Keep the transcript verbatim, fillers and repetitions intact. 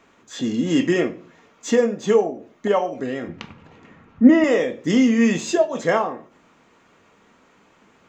起义兵，千秋标明，灭敌于萧墙。